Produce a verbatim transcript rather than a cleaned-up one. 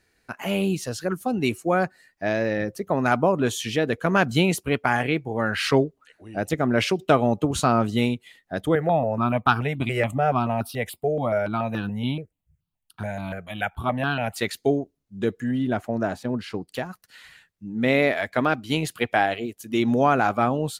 Hey, ça serait le fun des fois euh, qu'on aborde le sujet de comment bien se préparer pour un show. Oui. Euh, comme le show de Toronto s'en vient. Euh, toi et moi, on en a parlé brièvement avant l'Anti-Expo euh, l'an dernier. Euh, ben, la première Anti-Expo depuis la fondation du show de cartes. Mais euh, comment bien se préparer? Des mois à l'avance,